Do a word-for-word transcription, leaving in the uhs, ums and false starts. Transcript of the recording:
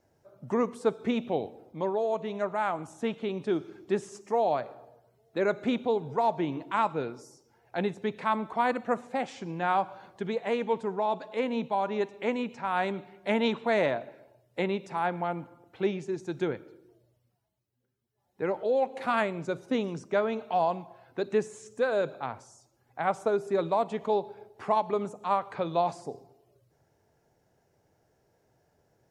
groups of people marauding around seeking to destroy. There are people robbing others. And it's become quite a profession now to be able to rob anybody at any time, anywhere, anytime one pleases to do it. There are all kinds of things going on that disturb us. Our sociological problems are colossal.